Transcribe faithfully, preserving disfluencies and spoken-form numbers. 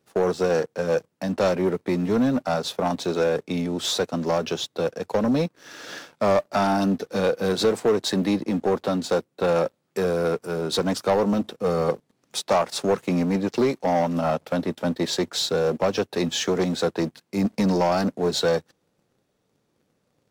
for the uh, entire European Union, as France is the E U's second largest uh, economy. Uh, and uh, uh, therefore, it's indeed important that uh, uh, uh, the next government uh, starts working immediately on uh, twenty twenty-six uh, budget, ensuring that it's in, in line with the